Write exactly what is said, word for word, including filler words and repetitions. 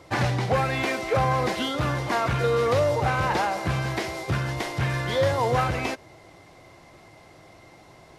What are you gonna do after a while? Yeah, what are you